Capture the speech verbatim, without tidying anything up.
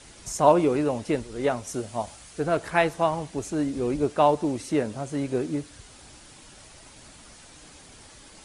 少有一种建筑的样式哈，所以它的开窗不是有一个高度线，它是一个一。